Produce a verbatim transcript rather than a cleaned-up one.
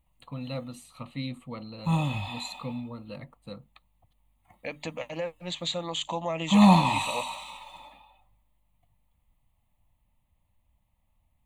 تكون لابس خفيف ولا نص كم ولا أكتر؟ بتبقى لابس مثلا نص كوم وعليه جاكيت خفيف او